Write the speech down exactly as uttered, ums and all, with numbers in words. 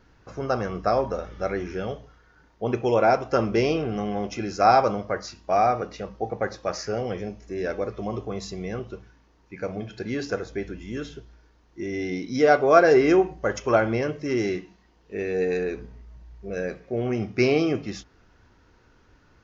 fundamental da, da região, onde Colorado também não, não utilizava, não participava, tinha pouca participação. A gente agora tomando conhecimento fica muito triste a respeito disso. E, e agora eu, particularmente, é, é, com o empenho que